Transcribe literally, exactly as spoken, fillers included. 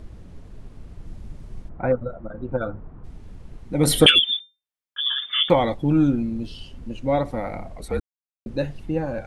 ايوه، لا ما دي فعلا. لا بس بصراحة على طول مش مش بعرف اسيطر الضحك فيها.